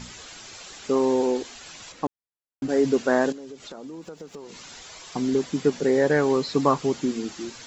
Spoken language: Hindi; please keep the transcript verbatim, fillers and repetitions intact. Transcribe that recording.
तो हम भाई दोपहर में जब चालू होता था तो हम लोग की जो प्रेयर है वो सुबह होती नहीं थी।